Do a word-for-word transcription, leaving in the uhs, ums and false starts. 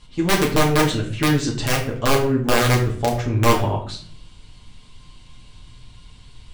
He led the Gunrunners in a furious attack that utterly routed the faltering Mohawks.